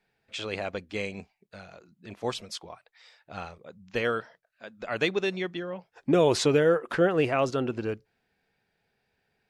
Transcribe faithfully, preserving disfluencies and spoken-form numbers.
actually have a gang uh, enforcement squad. Uh, they're are they within your bureau? No, so they're currently housed under the